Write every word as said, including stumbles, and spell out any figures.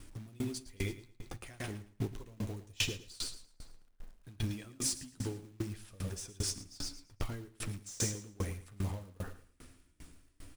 The money was paid, the cattle were put on board the ships, and to the unspeakable relief of the citizens, the pirate fleet sailed away from the harbor.